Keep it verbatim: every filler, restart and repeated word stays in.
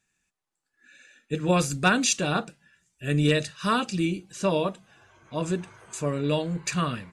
It was bunched up, and he had hardly thought of it for a long time.